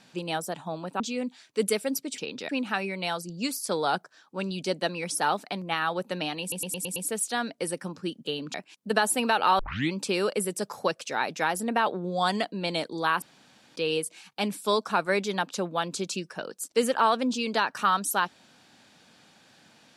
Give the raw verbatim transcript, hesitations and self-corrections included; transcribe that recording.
the nails at home with June, the difference between how your nails used to look when you did them yourself and now with the Mani system is a complete game changer. The best thing about all June too is it's a quick dry. It dries in about one minute, lasts days, and full coverage in up to one to two coats. Visit olive and june dot com slash